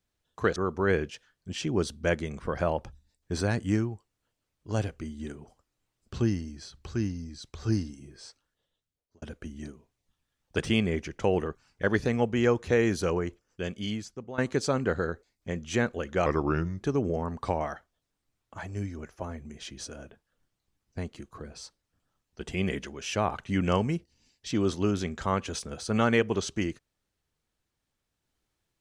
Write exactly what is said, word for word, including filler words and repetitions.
Chris her bridge, and she was begging for help. "Is that you? Let it be you. Please, please, please. Let it be you." The teenager told her, "Everything will be okay, Zoe," then eased the blankets under her and gently got her into the warm car. "I knew you would find me," she said. "Thank you, Chris." The teenager was shocked. "You know me?" She was losing consciousness and unable to speak.